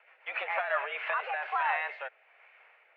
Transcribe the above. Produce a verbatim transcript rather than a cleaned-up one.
You can try to refinish that fence or...